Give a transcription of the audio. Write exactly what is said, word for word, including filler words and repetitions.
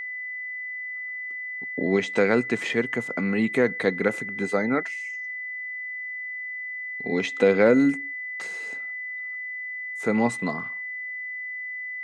واشتغلت في شركة في أمريكا كجرافيك ديزاينر. واشتغلت في مصنع.